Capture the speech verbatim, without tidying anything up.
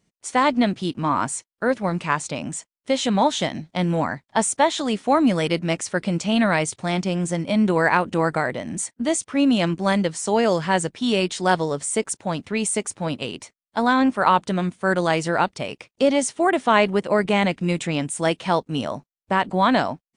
sphagnum peat moss, earthworm castings, fish emulsion, and more. A specially formulated mix for containerized plantings and indoor-outdoor gardens. This premium blend of soil has a pH level of six point three to six point eight, allowing for optimum fertilizer uptake. It is fortified with organic nutrients like kelp meal, bat guano,